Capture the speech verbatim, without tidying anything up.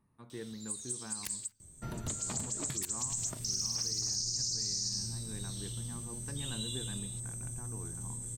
Bao tiền mình đầu tư vào có một ít rủi ro, rủi ro về thứ nhất về hai người làm việc với nhau không. Tất nhiên là cái việc này mình đã, đã trao đổi với họ